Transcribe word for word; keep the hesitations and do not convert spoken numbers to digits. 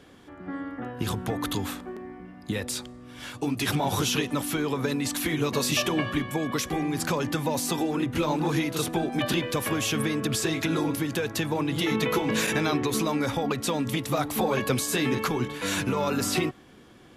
Ich hab Bock drauf. Jetzt. Und ich mache einen Schritt nach vorne, wenn ich das Gefühl habe, dass ich stehen bleib. Wogensprung ins kalte Wasser ohne Plan, wohin das Boot mich treibt. Hab frischen Wind im Segel und will dort, wo nicht jeder kommt. Ein endlos langer Horizont, weit weg von all dem Szenekult. Lass alles hin.